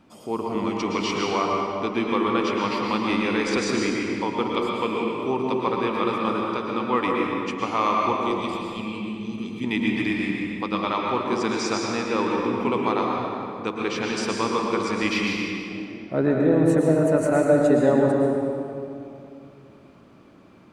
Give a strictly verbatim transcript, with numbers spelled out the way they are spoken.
خور هم وجوبل شوی وه د دوی پر وجه چې ماشومان یې یری ایسته سوي او بېرته خپل کور ته پر دې غرض باندې تګ نه غواړي چې په هغه کور کې وینې لیدلې دي په دغه راپور کې ځینې صحنې د اورېدونکو لپاره د پریشانۍ سبب ګرځېدی شي او د دې مصیبت څخه چې دا